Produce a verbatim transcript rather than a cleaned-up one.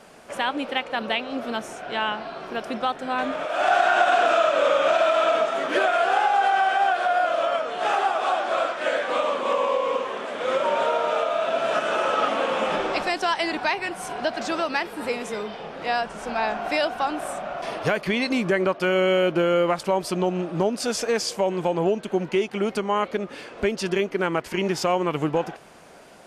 Ik zelf niet direct aan denken van dat, ja, voor dat voetbal te gaan. Ik vind het wel indrukwekkend dat er zoveel mensen zijn. Zo. Ja, het is maar veel fans. Ja, ik weet het niet. Ik denk dat de, de West-Vlaamse non-nonsense is van, van gewoon te komen kijken, leuk te maken, pintje drinken en met vrienden samen naar de voetbal te